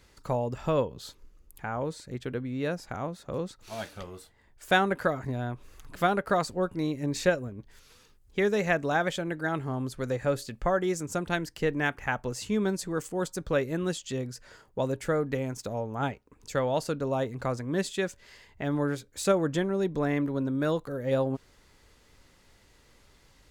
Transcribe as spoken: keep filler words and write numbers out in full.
called Hose. Howes, H O W E S, Howes, Hose. I like Hose. Found across, yeah, found across Orkney and Shetland. Here they had lavish underground homes where they hosted parties and sometimes kidnapped hapless humans who were forced to play endless jigs while the Tro danced all night. Tro also delight in causing mischief and were so were generally blamed when the milk or ale